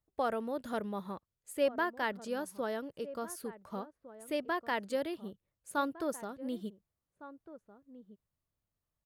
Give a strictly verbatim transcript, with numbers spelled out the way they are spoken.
ପରମୋ ଧର୍ମଃ, ସେବା କାର୍ଯ୍ୟ ସ୍ୱୟଂ ଏକ ସୁଖ, ସେବା କାର୍ଯ୍ୟରେ ହିଁ ସନ୍ତୋଷ ନିହିତ।